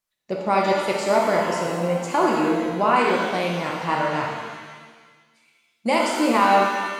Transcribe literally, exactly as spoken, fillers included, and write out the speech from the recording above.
The Project Fixer Upper episode, I'm going to tell you why you're playing that pattern out. Next, we have